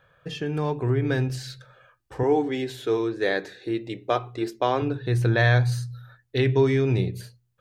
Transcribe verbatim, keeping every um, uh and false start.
National agreements proviso that he disband his less able units.